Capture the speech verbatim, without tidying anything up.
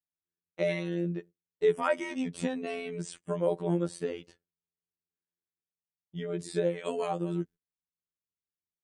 And if I gave you ten names from Oklahoma State, you would say, oh, wow, those are